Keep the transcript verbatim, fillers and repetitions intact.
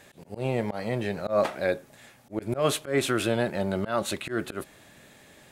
leaning my engine up at with no spacers in it and the mount secured to the